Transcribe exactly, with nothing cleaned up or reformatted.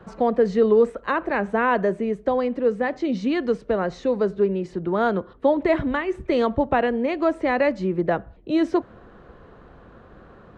As contas de luz atrasadas e estão entre os atingidos pelas chuvas do início do ano vão ter mais tempo para negociar a dívida. Isso